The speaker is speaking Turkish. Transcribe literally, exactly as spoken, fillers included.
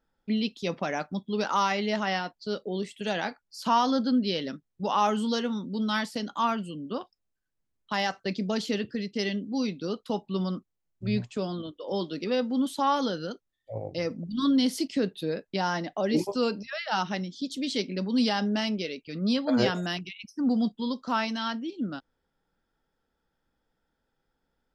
birlik yaparak, mutlu bir aile hayatı oluşturarak sağladın diyelim. Bu arzularım, bunlar senin arzundu. Hayattaki başarı kriterin buydu. Toplumun büyük çoğunluğunda olduğu gibi ve bunu sağladın. Tamam. E, bunun nesi kötü? Yani Aristo bunu... diyor ya hani hiçbir şekilde bunu yenmen gerekiyor. Niye bunu evet. yenmen gereksin? Bu mutluluk kaynağı değil mi?